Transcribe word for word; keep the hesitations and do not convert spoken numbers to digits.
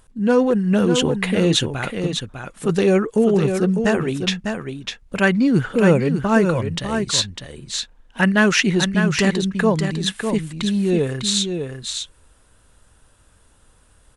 No one knows no or cares, knows about, or cares them, about for they are all they of them all buried. Of them buried. But I knew her I knew in, bygone, her in days. bygone days, and now she has and been dead and gone these fifty years.